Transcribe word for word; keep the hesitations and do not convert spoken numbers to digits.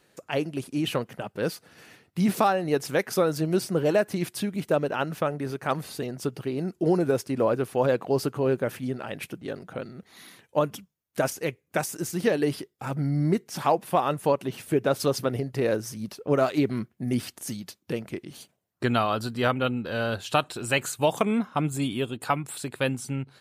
eigentlich eh schon knapp ist. Die fallen jetzt weg, sondern sie müssen relativ zügig damit anfangen, diese Kampfszenen zu drehen, ohne dass die Leute vorher große Choreografien einstudieren können. Und das, das ist sicherlich mit hauptverantwortlich für das, was man hinterher sieht oder eben nicht sieht, denke ich. Genau, also die haben dann äh, statt sechs Wochen haben sie ihre Kampfsequenzen